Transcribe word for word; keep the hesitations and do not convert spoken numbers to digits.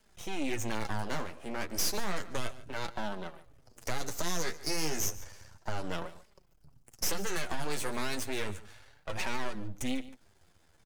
he is not all-knowing. He might be smart, but not all-knowing. God the Father is all-knowing. Something that always reminds me of, of how deep